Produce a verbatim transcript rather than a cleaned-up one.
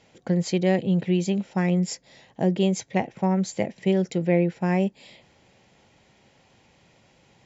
consider increasing fines against platforms that fail to verify